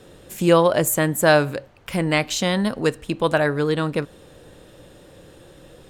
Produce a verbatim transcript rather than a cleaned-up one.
feel a sense of connection with people that I really don't give